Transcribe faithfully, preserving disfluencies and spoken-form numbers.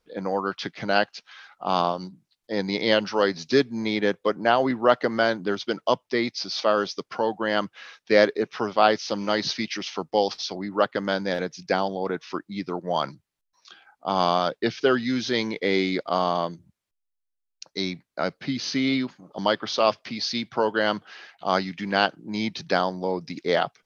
in order to connect. Um, and the Androids didn't need it, but now we recommend, there's been updates as far as the program that it provides some nice features for both. So we recommend that it's downloaded for either one. Uh, if they're using a, um, a, a P C, a Microsoft P C program, uh, you do not need to download the app.